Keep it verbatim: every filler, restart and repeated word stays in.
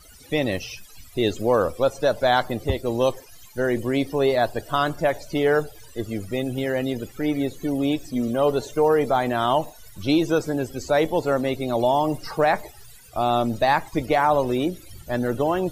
finish his work. Let's step back and take a look very briefly at the context here. If you've been here any of the previous two weeks, you know the story by now. Jesus and his disciples are making a long trek um, back to Galilee, and they're going